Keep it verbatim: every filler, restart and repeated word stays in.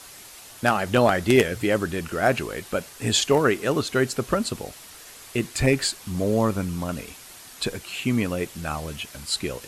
Now, I have no idea if he ever did graduate, but his story illustrates the principle. It takes more than money to accumulate knowledge and skill.